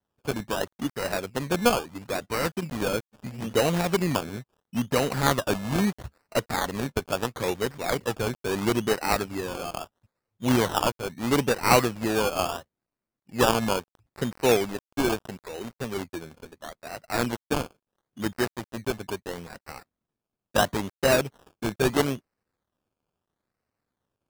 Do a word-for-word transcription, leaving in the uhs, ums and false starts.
pretty bright future ahead of them, but no, you've got Derek and Diaz, you don't have any money, you don't have a youth academy because of COVID, right? Okay, so a little bit out of your uh, wheelhouse, a little bit out of your uh, realm of control, your sphere of control. You can't really do anything about that. I understand. Logistics are difficult during that time. That being said, is there getting